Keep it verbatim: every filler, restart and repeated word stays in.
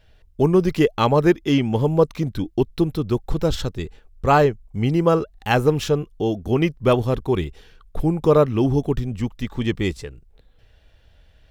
অন্যদিকে আমাদের এই মোহাম্মদ কিন্তু অত্যন্ত দক্ষতার সাথে প্রায় মিনিমাল অ্যাসাম্পশন ও গণিত ব্যবহার করে খুন করার লৌহকঠিন যুক্তি খুঁজে পেয়েছেন